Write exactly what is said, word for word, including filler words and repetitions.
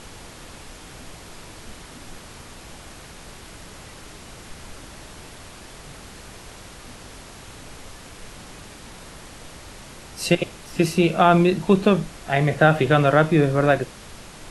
Sí, sí, sí. Ah, mi- justo ahí me estaba fijando rápido, es verdad que